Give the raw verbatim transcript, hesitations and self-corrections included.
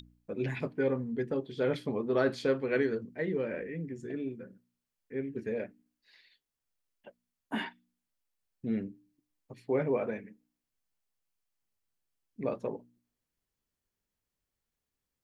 فلاحة بتهرب من بيتها وتشتغل في مزرعة شاب غريب. أيوه إنجز، إيه ال... إيه البتاع. مم. أفواه وأرانب. لا طبعا.